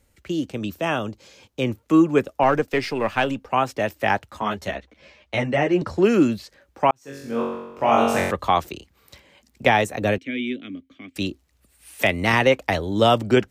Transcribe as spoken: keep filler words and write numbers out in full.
P can be found in food with artificial or highly processed fat content. And that includes processed milk products for coffee. Guys, I got to tell you, I'm a coffee fanatic. I love good